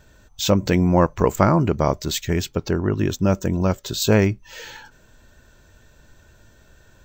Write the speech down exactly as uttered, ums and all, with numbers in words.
something more profound about this case, but there really is nothing left to say.